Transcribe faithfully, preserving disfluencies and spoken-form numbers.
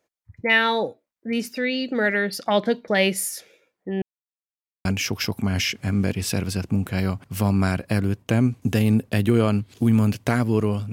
Now, these three murders all took place. Sok-sok más emberi szervezet munkája van már előttem, de én egy olyan úgymond távolról